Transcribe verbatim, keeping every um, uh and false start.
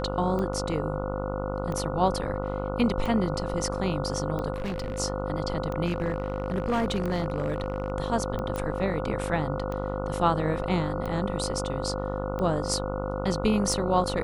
deserved all its due, and Sir Walter, independent of his claims as an old acquaintance, an attentive neighbour, an obliging landlord, the husband of her very dear friend, the father of Anne and her sisters, was, as being Sir Walter